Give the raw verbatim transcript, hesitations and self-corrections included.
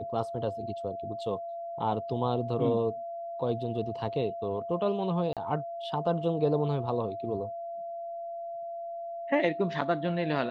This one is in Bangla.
ক্লাসমেট আছে কিছু আর কি, বুঝছো। আর তোমার ধরো হুম। কয়েকজন যদি থাকে, তো টোটাল মনে হয় আট সাত আট জন গেলে মনে হয় ভালো হয়, কি বলো? হ্যাঁ, এরকম সাত আট জন নিলে ভালো।